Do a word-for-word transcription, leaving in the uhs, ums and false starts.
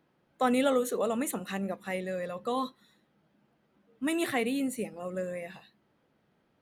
ตอนนี้เรารู้สึกว่าเราไม่สำคัญกับใครเลย แล้วก็ ไม่มีใครได้ยินเสียงเราเลยอะค่ะ